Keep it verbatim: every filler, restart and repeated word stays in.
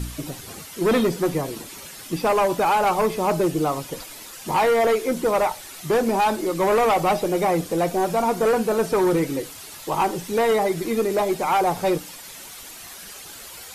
ولي اسمه جاري إن شاء الله تعالى هوش هذا يدلابك معايا لي أنت ورا بمهان يقول الله باش نجاهز لكن هذا هذا لن دلسه ورجلي وعن إسلامه بإذن الله تعالى خير